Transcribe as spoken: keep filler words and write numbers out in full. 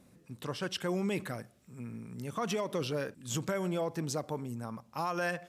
troszeczkę umyka. Nie chodzi o to, że zupełnie o tym zapominam, ale